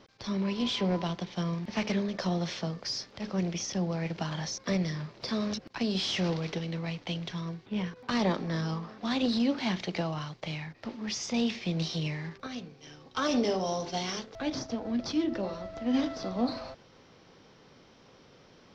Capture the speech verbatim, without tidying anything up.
Tom, are you sure about the phone? If I could only call the folks. They're going to be so worried about us. I know. Tom, are you sure we're doing the right thing, Tom? Yeah. I don't know. Why do you have to go out there? But we're safe in here. I know. I know all that. I just don't want you to go out there, that's all.